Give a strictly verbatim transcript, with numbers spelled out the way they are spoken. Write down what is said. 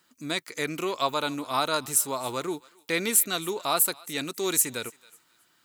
ಮೆಕ್ ಎನ್ರೋ ಅವರನ್ನು ಆರಾಧಿಸುವ ಅವರು ಟೆನಿಸ್ನಲ್ಲೂ ಆಸಕ್ತಿಯನ್ನು ತೋರಿಸಿದರು.